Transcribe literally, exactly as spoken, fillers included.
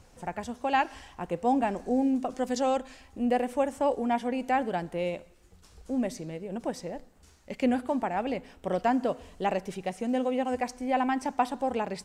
fracaso escolar a que pongan un profesor de refuerzo unas horitas durante un mes y medio. No puede ser. Es que no es comparable. Por lo tanto, la rectificación del Gobierno de Castilla-La Mancha pasa por la